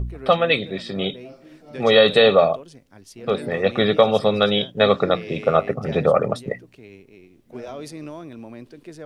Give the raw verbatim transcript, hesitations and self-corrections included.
玉ねぎと一緒にもう焼いちゃえば、そうですね。焼く時間もそんなに長くなくていいかなって感じではありますね。